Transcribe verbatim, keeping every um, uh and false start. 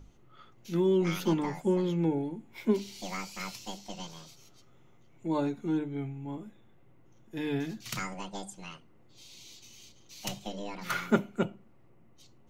Ne oldu sana Kozmo? Sivas affetti beni. Vay garibim vay. Ee? Dalga geçme. Dökülüyorum ben.